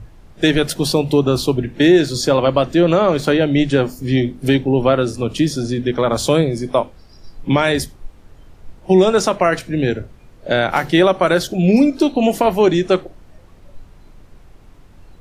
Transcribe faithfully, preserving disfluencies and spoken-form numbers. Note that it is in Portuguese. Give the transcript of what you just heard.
teve a discussão toda sobre peso, se ela vai bater ou não. Isso aí a mídia veiculou várias notícias e declarações e tal. Mas, pulando essa parte primeiro, é, a Keila aparece muito como favorita